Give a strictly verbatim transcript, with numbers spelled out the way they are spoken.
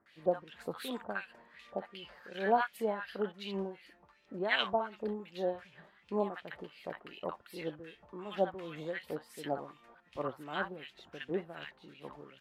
w dobrych stosunkach, w takich relacjach rodzinnych. Ja obawiam ten mit, że nie ma takich, takiej opcji, żeby można było źle coś z synem porozmawiać, przebywać i w ogóle.